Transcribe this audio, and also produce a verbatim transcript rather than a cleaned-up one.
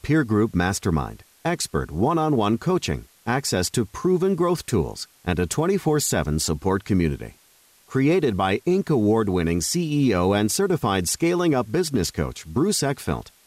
peer group mastermind, expert one-on-one coaching, access to proven growth tools, and a twenty-four seven support community. Created by Inc award-winning C E O and certified scaling-up business coach Bruce Eckfeldt,